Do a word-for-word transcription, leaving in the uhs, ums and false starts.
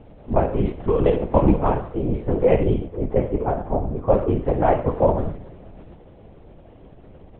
but it's true that for us it is a very intensive art form because it's a live performance.